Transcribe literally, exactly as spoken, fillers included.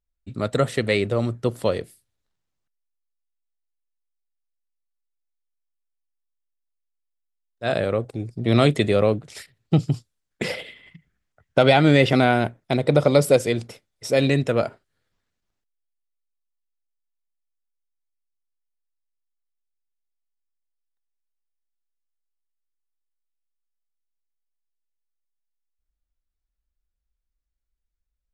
ما تروحش بعيد، هو من التوب فايف. لا يا راجل، يونايتد يا راجل. طب يا عم ماشي، انا انا كده خلصت اسئلتي، اسألني انت بقى.